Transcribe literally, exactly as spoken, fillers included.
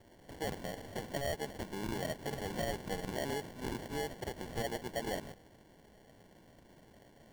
Está constituida por soldados coloniales y policías oficiales italianos.